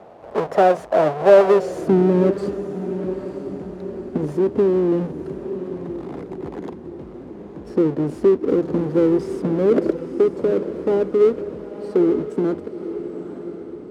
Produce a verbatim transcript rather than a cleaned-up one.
It has a very smooth, zippy, so the zip opens very smooth, fitted fabric, so it's not